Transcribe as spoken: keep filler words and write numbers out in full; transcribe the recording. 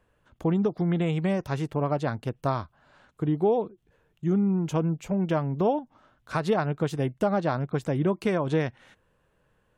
본인도 국민의힘에 다시 돌아가지 않겠다. 그리고 윤 전 총장도 가지 않을 것이다. 입당하지 않을 것이다. 이렇게 어제